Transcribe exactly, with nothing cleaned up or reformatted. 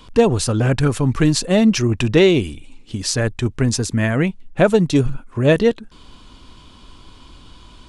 "There was a letter from Prince Andrew today," he said to Princess Mary. "Haven't you read it?"